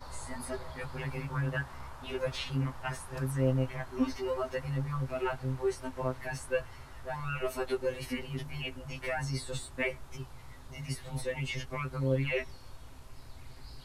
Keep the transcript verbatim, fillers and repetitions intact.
senza dubbio quella che riguarda il vaccino AstraZeneca. L'ultima volta che ne abbiamo parlato in questo podcast eh, l'ho fatto per riferirvi di casi sospetti di disfunzioni circolatorie